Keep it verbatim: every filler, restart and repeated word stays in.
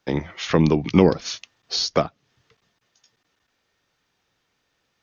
from the north, sta.